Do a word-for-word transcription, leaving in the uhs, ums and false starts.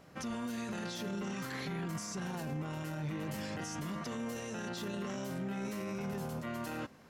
The way that you look inside my head, it's not the way that you love me.